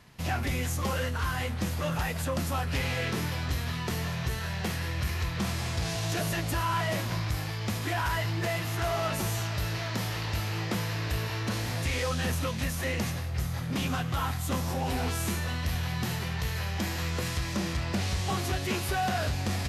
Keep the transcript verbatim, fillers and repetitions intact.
Ja, Ws rollen ein, bereit zum Vergehen. Just in time, wir halten den Fluss. Dion ist Logistik, niemand macht so groß. Unsere Dienste